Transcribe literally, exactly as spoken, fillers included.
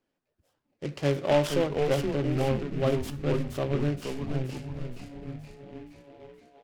It has also attracted more widespread coverage and